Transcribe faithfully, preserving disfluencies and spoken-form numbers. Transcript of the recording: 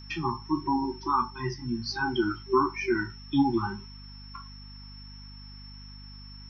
Professional football club based in Sandhurst, Berkshire, England.